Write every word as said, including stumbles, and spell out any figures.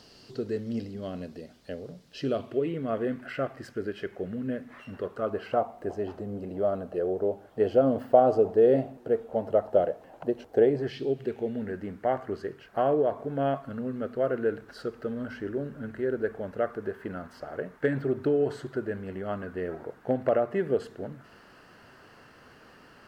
o sută de milioane de euro și la Poim avem șaptesprezece comune, un total de șaptezeci de milioane de euro, deja în fază de precontractare. Deci treizeci și opt de comune din patruzeci au acum în următoarele săptămâni și luni încheiere de contracte de finanțare pentru două sute de milioane de euro. Comparativ vă spun